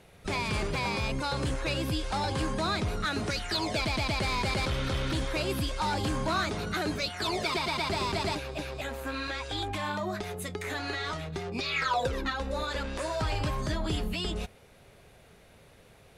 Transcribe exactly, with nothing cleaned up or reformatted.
Call me crazy all you want, I'm breaking that. Me crazy all you want, I'm breaking that. And for my ego to come out now, I want a boy with Louis V.